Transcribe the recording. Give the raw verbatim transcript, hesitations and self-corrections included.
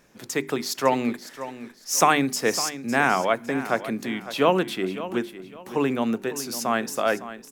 particularly strong scientist now, I think I can do geology with pulling on the bits of science that I